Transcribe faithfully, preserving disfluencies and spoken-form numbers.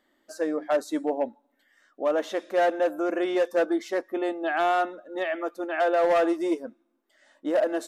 سيحاسبهم. ولا شك أن الذرية بشكل عام نعمة على والديهم، يأنس